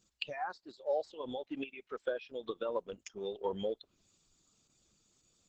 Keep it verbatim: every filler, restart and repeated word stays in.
CAST is also a multimedia professional development tool or multi